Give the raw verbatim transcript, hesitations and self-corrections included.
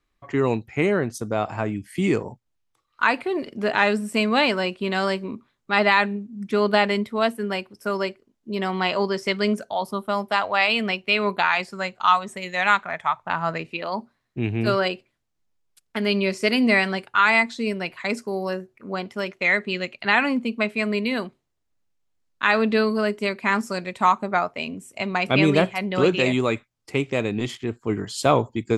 to your own parents about how you feel. I couldn't, I was the same way. Like, you know, like my dad drilled that into us. And like, so like, you know, my older siblings also felt that way. And like, they were guys. So like, obviously they're not going to talk about how they feel. Mm-hmm. So like, and then you're sitting there and like, I actually in like high school was, went to like therapy. Like, and I don't even think my family knew. I would go like their counselor to talk about things. And my family I mean, that's had no good idea. That you like take that initiative for yourself, because